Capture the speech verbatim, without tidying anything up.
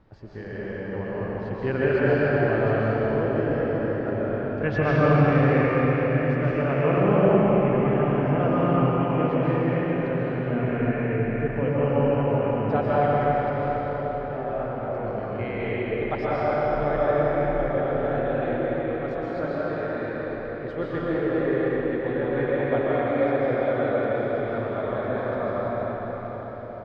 Así que, bueno, si pierdes, tres horas más de estación a todo y tipo de todo. ¿Qué pasa? Qué suerte de poder ver compartir.